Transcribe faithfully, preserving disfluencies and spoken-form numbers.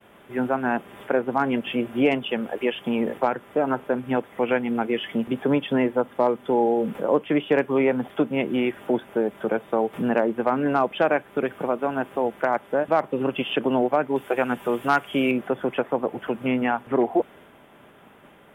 związane z frezowaniem, czyli zdjęciem wierzchni warstwy, a następnie odtworzeniem nawierzchni bitumicznej z asfaltu. Oczywiście regulujemy studnie i wpusty, które są realizowane. Na obszarach, w których prowadzone są prace, warto zwrócić szczególną uwagę, ustawiane są znaki, to są czasowe utrudnienia w ruchu.